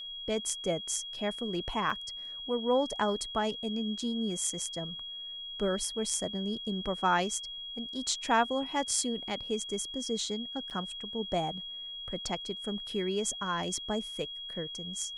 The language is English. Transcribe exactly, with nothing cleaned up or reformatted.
Bedsteads, carefully packed, were rolled out by an ingenious system. Berths were suddenly improvised, and each traveler had soon at his disposition a comfortable bed, protected from curious eyes by thick curtains.